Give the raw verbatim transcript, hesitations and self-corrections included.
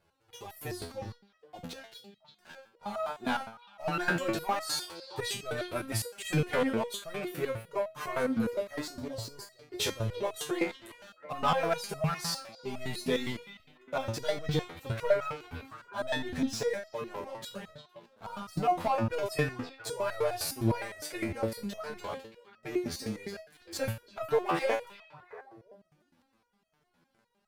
to a physical object. Uh, now, on an Android device, this, uh, this should appear on your lock screen. If you've got Chrome with location wheels, it should be on your lock screen. On an iOS device, you use the uh, Today widget for the Chrome app, and then you can see it on your lock screen. Uh, it's not quite built into iOS the way it's getting built into Android, but you can still use it. So I've got one here.